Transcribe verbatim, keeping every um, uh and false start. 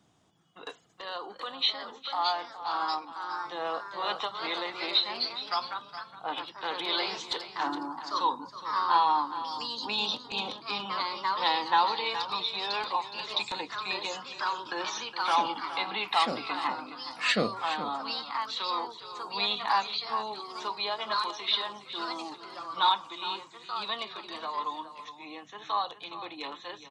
The Upanishads are um, the words of realization from a, a realized um, soul. Um, we in, in uh, nowadays we hear of mystical experiences from every town we can have. Sure, sure. Uh, so we have to. So we are in a position to not believe, even if it is our own experiences or anybody else's.